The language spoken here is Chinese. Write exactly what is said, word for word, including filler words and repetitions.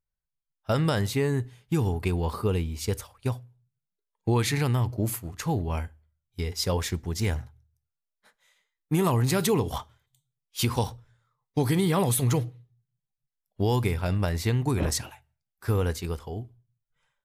韩半仙又给我喝了一些草药，我身上那股腐臭味也消失不见了。您老人家救了我，以后我给您养老送终。我给韩半仙跪了下来，磕了几个头。